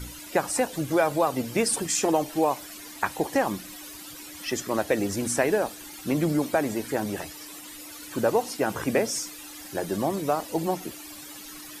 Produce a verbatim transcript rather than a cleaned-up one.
Car certes, vous pouvez avoir des destructions d'emplois à court terme, chez ce que l'on appelle les insiders, mais n'oublions pas les effets indirects. Tout d'abord, si un prix baisse, la demande va augmenter.